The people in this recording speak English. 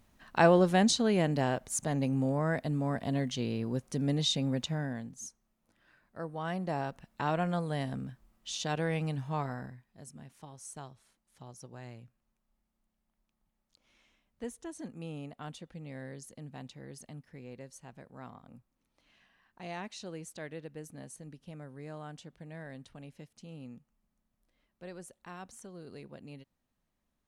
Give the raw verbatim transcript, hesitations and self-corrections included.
I will eventually end up spending more and more energy with diminishing returns, or wind up out on a limb, shuddering in horror as my false self falls away. This doesn't mean entrepreneurs, inventors, and creatives have it wrong. I actually started a business and became a real entrepreneur in twenty fifteen, but it was absolutely what needed.